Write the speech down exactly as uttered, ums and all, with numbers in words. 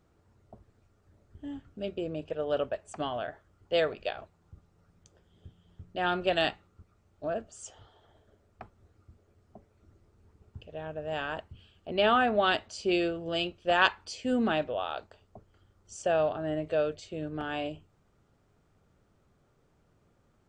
Maybe make it a little bit smaller. There we go. Now I'm gonna, whoops, get out of that. And now I want to link that to my blog. So I'm going to go to my